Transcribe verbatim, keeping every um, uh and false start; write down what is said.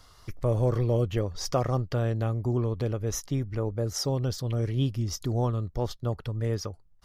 Ekva horloĝo, staranta en angulo de la vestiblo, belsone sonorigis duonon post noktomezo.